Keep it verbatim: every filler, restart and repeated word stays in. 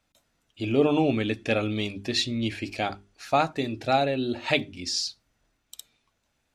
Il loro nome letteralmente significa "fate entrare l'Haggis".